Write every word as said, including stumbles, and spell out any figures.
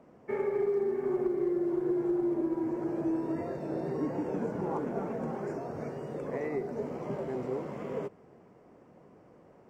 Hey, Benzo.